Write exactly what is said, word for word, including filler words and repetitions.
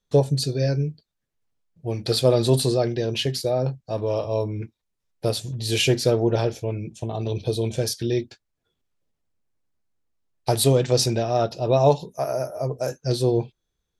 getroffen zu werden. Und das war dann sozusagen deren Schicksal, aber ähm, das, dieses Schicksal wurde halt von, von anderen Personen festgelegt. Halt so etwas in der Art. Aber auch, äh, äh, also